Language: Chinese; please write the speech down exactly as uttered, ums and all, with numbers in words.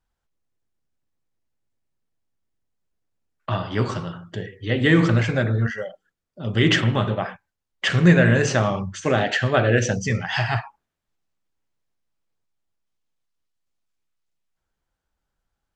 啊，有可能，对，也也有可能是那种就是呃围城嘛，对吧？城内的人想出来，城外的人想进来。